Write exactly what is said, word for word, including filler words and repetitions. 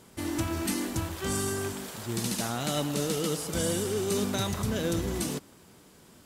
dương ta mơ sơ tam nơi